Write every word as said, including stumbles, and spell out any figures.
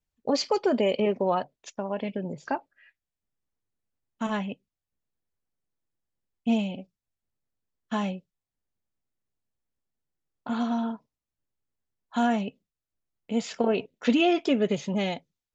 お仕事で英語は使われるんですか？はい。ええ、はい。ああ、はい。え、すごい。クリエイティブですね。